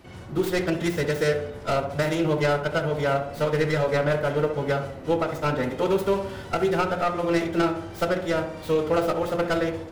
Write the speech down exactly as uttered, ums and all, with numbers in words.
दूसरे कंट्री से, जैसे बहरीन हो गया, कतर हो गया, सऊदी अरेबिया हो गया, अमेरिका, यूरोप हो गया, वो पाकिस्तान जाएंगे। तो दोस्तों अभी जहाँ तक आप लोगों ने इतना सब्र किया, सो थोड़ा सा और सब्र कर ले।